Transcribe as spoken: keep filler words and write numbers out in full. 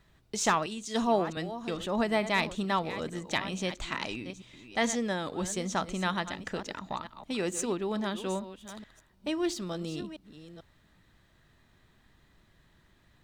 小一之后，我们有时候会在家里听到我儿子讲一些台语，但是呢，我鲜少听到他讲客家话。有一次我就问他说：“哎，为什么你